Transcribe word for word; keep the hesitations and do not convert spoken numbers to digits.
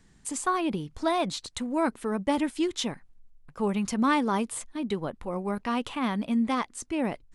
Society pledged to work for a better future. According to my lights, I do what poor work I can in that spirit.